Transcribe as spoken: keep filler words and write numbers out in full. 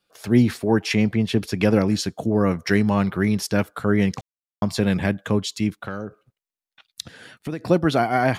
three, four championships together, at least a core of Draymond Green, Steph Curry, and Thompson, and head coach Steve Kerr. For the Clippers, I, I